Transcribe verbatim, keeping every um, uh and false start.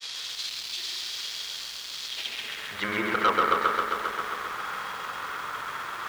Димитр.